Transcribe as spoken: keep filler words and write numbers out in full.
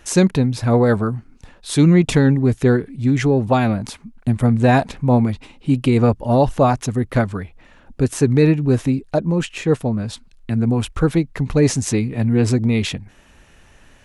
Symptoms, however, soon returned with their usual violence, and from that moment he gave up all thoughts of recovery, but submitted with the utmost cheerfulness and the most perfect complacency and resignation.